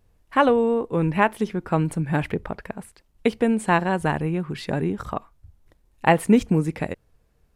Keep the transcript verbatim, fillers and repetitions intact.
Hallo und herzlich willkommen zum Hörspiel-Podcast. Ich bin Sara Zadeh Yehoshari Cho. Als Nichtmusikerin